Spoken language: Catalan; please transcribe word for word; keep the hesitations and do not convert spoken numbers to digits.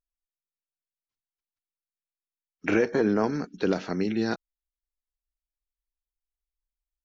Rep el nom de la família